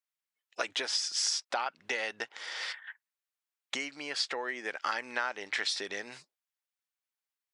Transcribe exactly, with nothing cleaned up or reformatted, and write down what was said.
Like, just stopped dead, gave me a story that I'm not interested in,